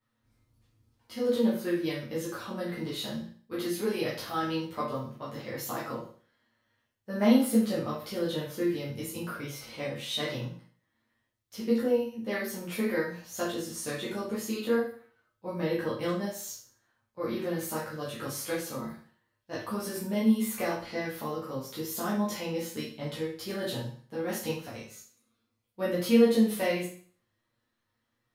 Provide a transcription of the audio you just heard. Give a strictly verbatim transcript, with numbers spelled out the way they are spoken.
Telogen effluvium is a common condition, which is really a timing problem of the hair cycle. The main symptom of telogen effluvium is increased hair shedding. Typically, there is some trigger, such as a surgical procedure, or medical illness, or even a psychological stressor, that causes many scalp hair follicles to simultaneously enter telogen, the resting phase. When the telogen phase